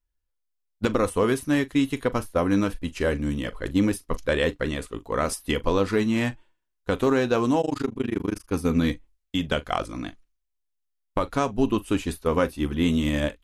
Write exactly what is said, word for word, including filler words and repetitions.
Добросовестная критика поставлена в печальную необходимость повторять по нескольку раз те положения, которые давно уже были высказаны и доказаны. Пока будут существовать явления